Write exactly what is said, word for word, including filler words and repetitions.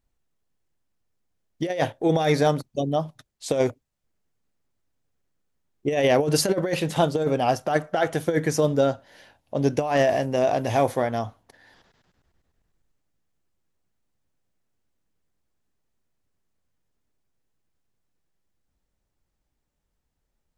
Yeah, yeah. All my exams are done now. So yeah, yeah. Well, the celebration time's over now. It's back back to focus on the on the diet and the and the health right now.